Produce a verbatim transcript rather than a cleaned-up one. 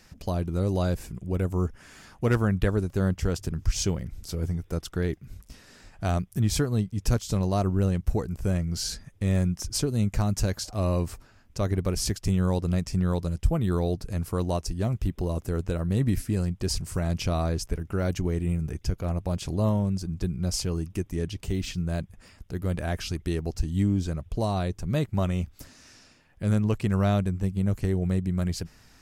apply to their life and whatever whatever endeavor that they're interested in pursuing. So I think that that's great. Um, and you certainly you touched on a lot of really important things, and certainly in context of talking about a sixteen-year-old, a nineteen-year-old, and a twenty-year-old, and for lots of young people out there that are maybe feeling disenfranchised, that are graduating and they took on a bunch of loans and didn't necessarily get the education that they're going to actually be able to use and apply to make money, and then looking around and thinking, okay, well, maybe money's